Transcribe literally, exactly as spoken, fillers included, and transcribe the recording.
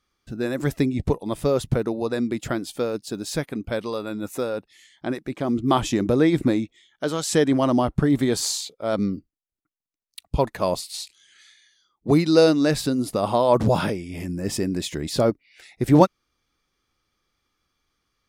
So then everything you put on the first pedal will then be transferred to the second pedal and then the third, and it becomes mushy. And believe me, as I said in one of my previous um, podcasts, we learn lessons the hard way in this industry. So if you want